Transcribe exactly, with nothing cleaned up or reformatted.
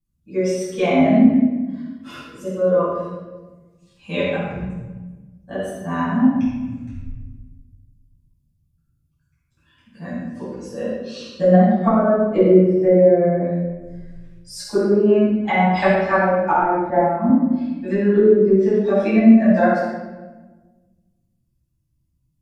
your skin. There's like a little, here we go. That's that. Kind of focus it. The next product is their Squalene and Peptide Eye Gel. Visibly reduces puffiness and dark